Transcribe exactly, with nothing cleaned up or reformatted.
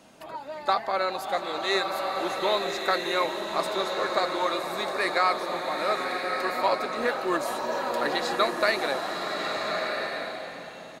Está parando os caminhoneiros, os donos de caminhão, as transportadoras, os empregados estão parando por falta de recursos. A gente não está em greve.